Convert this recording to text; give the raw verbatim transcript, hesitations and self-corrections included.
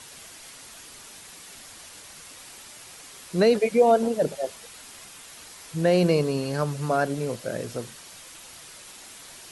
नहीं, video on नहीं करते हैं। नहीं नहीं नहीं, हम हमारी नहीं होता है ये सब।